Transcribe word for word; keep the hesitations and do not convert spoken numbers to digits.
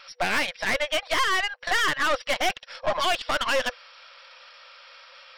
bereits einen genialen Plan ausgeheckt, um euch von eurem